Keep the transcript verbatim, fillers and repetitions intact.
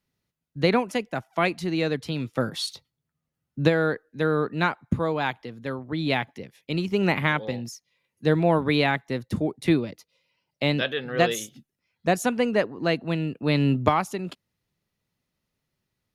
they don't take the fight to the other team first. They're they're not proactive. They're reactive. Anything that happens, well, they're more reactive to, to it. And that didn't really. That's, that's something that, like, when when Boston